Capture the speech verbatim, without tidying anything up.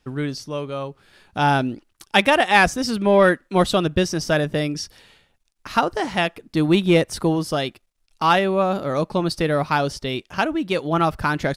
the Rudis logo. Um, I got to ask, this is more more so on the business side of things. How the heck do we get schools like Iowa or Oklahoma State or Ohio State? How do we get one-off contracts